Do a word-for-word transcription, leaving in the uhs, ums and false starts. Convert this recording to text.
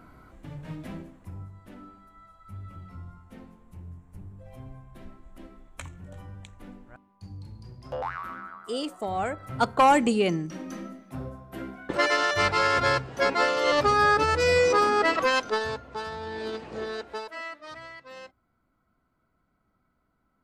A for accordion.